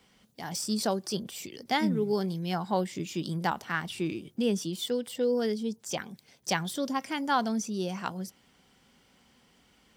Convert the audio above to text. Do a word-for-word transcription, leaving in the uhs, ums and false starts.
呃吸收进去了。但是如果你没有后续去引导他去练习输出，或者去讲讲述他看到的东西也好，或是